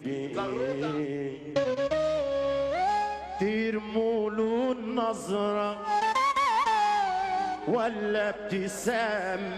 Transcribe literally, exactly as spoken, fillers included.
ترمولوا النظرة ولا ابتسام